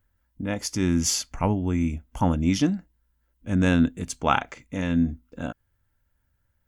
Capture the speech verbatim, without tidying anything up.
Next is probably Polynesian, and then it's black. And uh,